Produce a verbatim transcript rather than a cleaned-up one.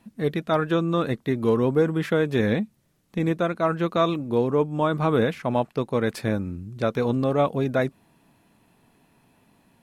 এটি তার জন্য একটি গৌরবের বিষয় যে তিনি তার কার্যকাল গৌরবময়ভাবে সমাপ্ত করেছেন, যাতে অন্যরা ওই দায়িত্ব